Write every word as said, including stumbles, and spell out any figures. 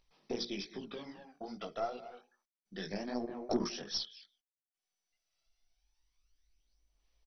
Es disputen un total de dènou curses.